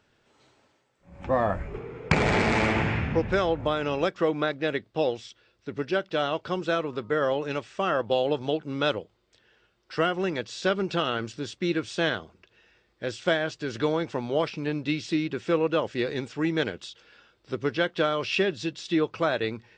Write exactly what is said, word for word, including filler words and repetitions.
Fire. Propelled by an electromagnetic pulse, the projectile comes out of the barrel in a fireball of molten metal, traveling at seven times the speed of sound, as fast as going from Washington, D C to Philadelphia in three minutes. The projectile sheds its steel cladding